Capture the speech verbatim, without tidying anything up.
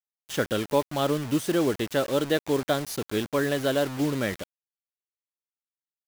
Shuttlecock मारून दुसरे वटेच्या अर्द्या कोर्टांत सकयल पडलें जाल्यार गूण मेळटा.